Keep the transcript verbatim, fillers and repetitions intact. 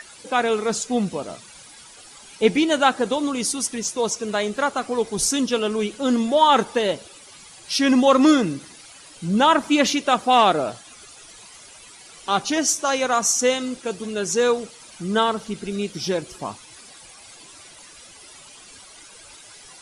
care îl răscumpără. E bine, dacă Domnul Iisus Hristos, când a intrat acolo cu sângele Lui în moarte și în mormânt, n-ar fi ieșit afară, acesta era semn că Dumnezeu n-ar fi primit jertfa.